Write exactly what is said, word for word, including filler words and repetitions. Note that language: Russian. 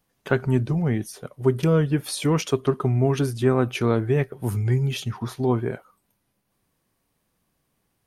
Как мне думается, вы делаете все, что только может сделать человек в нынешних условиях.